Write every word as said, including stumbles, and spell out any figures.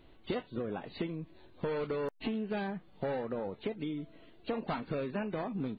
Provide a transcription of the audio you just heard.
chết rồi lại sinh, hồ đồ sinh ra, hồ đồ chết đi. Trong khoảng thời gian đó mình